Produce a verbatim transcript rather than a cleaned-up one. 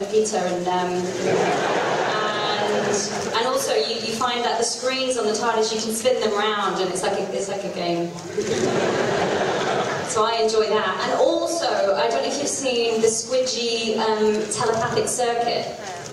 Peter, and um, and and also you, you find that the screens on the TARDIS, you can spin them around, and it's like a, it's like a game. So I enjoy that. And also, I don't know if you've seen the squidgy um, telepathic circuit.